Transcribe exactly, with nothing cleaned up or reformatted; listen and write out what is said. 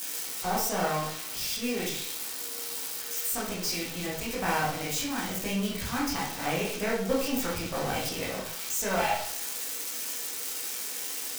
Also, huge, something to, you know, think about in Achievement is they need content, right? They're looking for people like you. So I,